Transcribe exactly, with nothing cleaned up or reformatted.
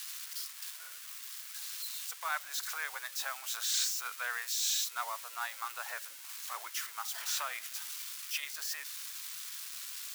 The Bible is clear when it tells us that there is no other name under heaven by which we must be saved. Jesus is